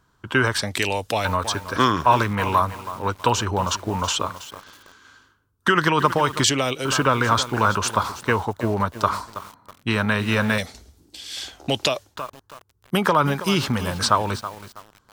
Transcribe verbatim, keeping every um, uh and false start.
yhdeksän kiloa painoit sitten mm. alimmillaan. Oli tosi huonossa kunnossa. Kylkiluita poikki, sydän, sydänlihastulehdusta, keuhkokuumetta, jne, jne. Mutta minkälainen ihminen sä olit